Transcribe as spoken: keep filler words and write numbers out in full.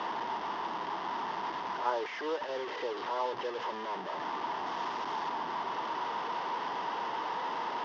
I sure added his our telephone number.